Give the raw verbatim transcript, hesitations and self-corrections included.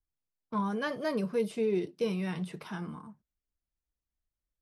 哦，那那你会去电影院去看吗？